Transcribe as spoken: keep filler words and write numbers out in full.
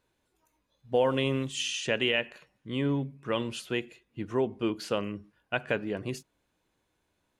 Born in Shediac, New Brunswick, he wrote books on Acadian history.